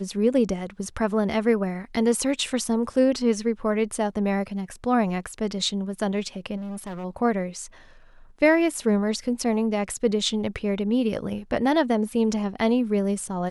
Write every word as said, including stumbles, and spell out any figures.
was really dead was prevalent everywhere, and a search for some clue to his reported South American exploring expedition was undertaken in several quarters. Various rumors concerning the expedition appeared immediately, but none of them seemed to have any really solid